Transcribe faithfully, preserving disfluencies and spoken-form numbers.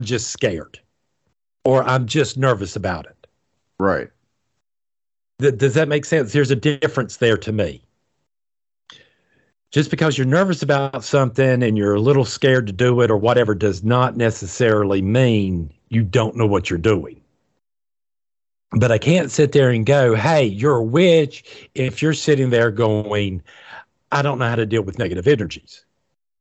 just scared or I'm just nervous about it. Right. Th- does that make sense? There's a difference there to me. Just because you're nervous about something and you're a little scared to do it or whatever does not necessarily mean you don't know what you're doing. But I can't sit there and go, hey, you're a witch, if you're sitting there going, I don't know how to deal with negative energies.